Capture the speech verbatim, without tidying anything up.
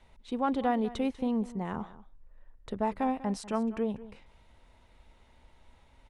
She wanted only two things now, tobacco and strong drink.